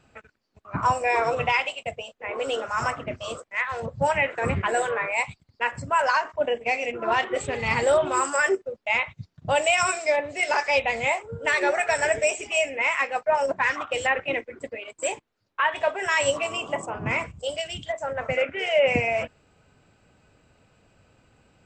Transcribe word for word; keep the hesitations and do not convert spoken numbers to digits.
அவங்க அவங்க டேடி கிட்ட பேசினேன், ஐ மீன் எங்க மாமா கிட்ட பேசினேன். அவங்க போன் எடுத்தோடனே ஹலோன்னாங்க. நான் சும்மா லாக் போடுறதுக்காக ரெண்டு வார்த்தை சொன்னேன், ஹலோ மாமான்னு கூப்பிட்டேன். உடனே அவங்க வந்து லாக் ஆயிட்டாங்க. நான் அதுக்கப்புறம் கொஞ்ச நாள் பேசிட்டே இருந்தேன். அதுக்கப்புறம் அவங்க ஃபேமிலிக்கு எல்லாருக்கும் எனக்கு பிடிச்சு போயிடுச்சு. அதுக்கப்புறம் நான் எங்க வீட்டுல சொன்னேன். எங்க வீட்டுல சொன்ன பிறகு